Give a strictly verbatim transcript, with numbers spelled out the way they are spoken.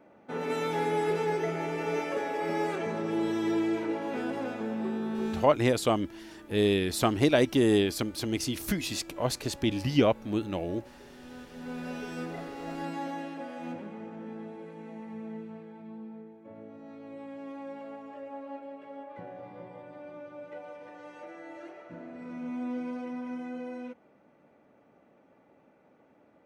Hold her, som, øh, som heller ikke, øh, som, som jeg kan sige, fysisk også kan spille lige op mod Norge.